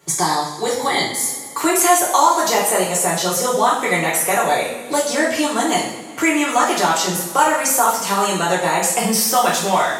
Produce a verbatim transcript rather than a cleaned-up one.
style with Quince. Quince has all the jet-setting essentials you'll want for your next getaway, like European linen, premium luggage options, buttery soft Italian leather bags, and so much more.